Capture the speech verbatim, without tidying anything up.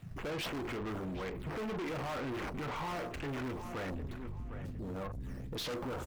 especially if you're losing weight. The thing about your heart is, your heart is your friend, you know? It's like your